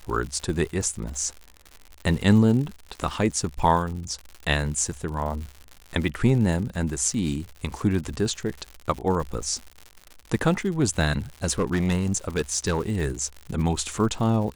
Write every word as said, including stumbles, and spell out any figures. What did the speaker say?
upwards to the isthmus, and inland to the heights of Parnes and Cithaeron, and between them and the sea included the district of Oropus. The country was then, as what remains of it still is, the most fertile